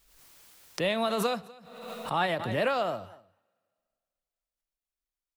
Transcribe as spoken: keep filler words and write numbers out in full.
電話だぞ、早く出ろ。